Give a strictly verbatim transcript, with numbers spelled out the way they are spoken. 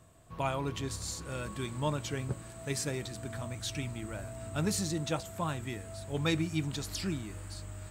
Biologists uh, doing monitoring, they say it has become extremely rare. And this is in just five years, or maybe even just three years.